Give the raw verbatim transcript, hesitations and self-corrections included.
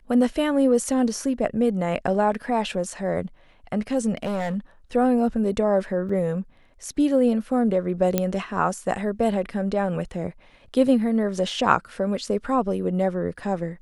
When the family was sound asleep at midnight, a loud crash was heard, and Cousin Anne, throwing open the door of her room, speedily informed everybody in the house that her bed had come down with her, giving her nerves a shock from which they probably would never recover.